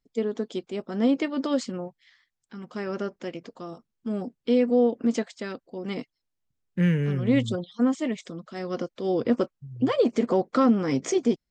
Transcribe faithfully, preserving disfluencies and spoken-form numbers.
ってる時ってやっぱネイティブ同士のあの会話だったりとか、もう英語めちゃくちゃこうね、うんあの、流うん暢に話せる人の会話だと、やっぱうん。何言ってるかわかんない、ついてい